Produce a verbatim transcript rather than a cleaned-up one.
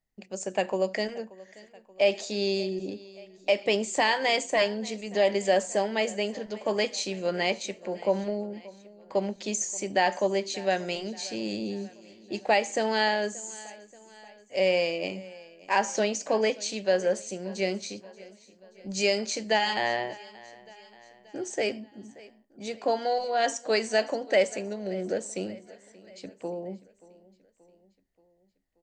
que você está colocando é que é pensar nessa individualização, mas dentro do coletivo, né? Tipo, como, como que isso se dá coletivamente e, e quais são as é, ações coletivas, assim, diante, diante da, não sei, de como as coisas acontecem no mundo, assim. Tipo,